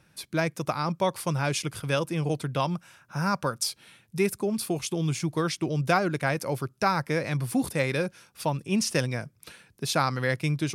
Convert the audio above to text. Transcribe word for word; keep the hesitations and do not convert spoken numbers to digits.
Het blijkt dat de aanpak van huiselijk geweld in Rotterdam hapert. Dit komt volgens de onderzoekers door onduidelijkheid over taken en bevoegdheden van instellingen. De samenwerking tussen